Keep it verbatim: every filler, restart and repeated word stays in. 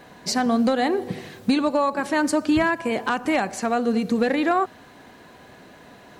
Esan ondoren, Bilboko kafeantzokiak ateak zabaldu ditu berriro.